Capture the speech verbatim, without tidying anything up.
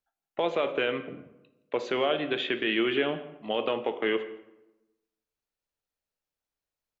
Poza tym posyłali do siebie Józię, młodą pokojówkę.